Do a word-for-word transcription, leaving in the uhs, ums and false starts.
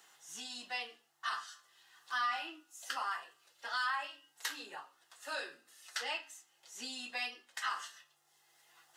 sieben, acht. eins, zwei, drei, vier, fünf, sechs, sieben, acht.